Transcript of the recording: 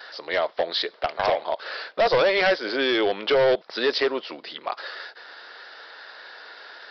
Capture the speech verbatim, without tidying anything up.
什么样的风险当中哈。那首先一开始是我们就直接切入主题嘛。